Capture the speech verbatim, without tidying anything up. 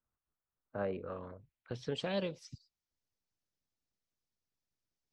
ايوه، بس مش عارف.